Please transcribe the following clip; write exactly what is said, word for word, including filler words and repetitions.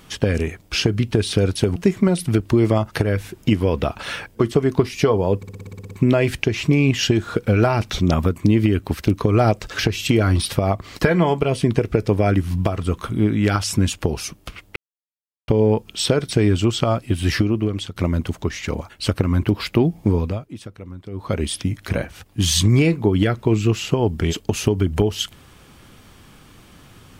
Cztery. Przebite serce. Natychmiast wypływa krew i woda. Ojcowie Kościoła od najwcześniejszych lat, nawet nie wieków, tylko lat chrześcijaństwa, ten obraz interpretowali w bardzo jasny sposób. To serce Jezusa jest źródłem sakramentów Kościoła. Sakramentu chrztu, woda i sakramentu Eucharystii, krew. Z Niego jako z osoby, z osoby boskiej,